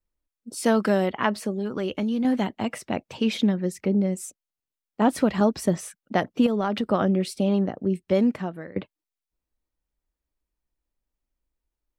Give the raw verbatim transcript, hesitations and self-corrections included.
So good. Absolutely. And you know, that expectation of his goodness, that's what helps us, that theological understanding that we've been covered.